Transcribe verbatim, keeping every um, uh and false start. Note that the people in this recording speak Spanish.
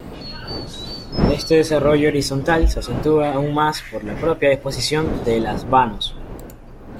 Este desarrollo horizontal se acentúa aún más por la propia disposición de las vanos.